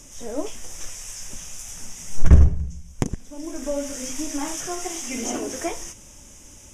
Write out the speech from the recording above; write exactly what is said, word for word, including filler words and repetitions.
Zo. Mijn moeder boven is niet mijn schoot, dat is jullie schoot, oké? Okay?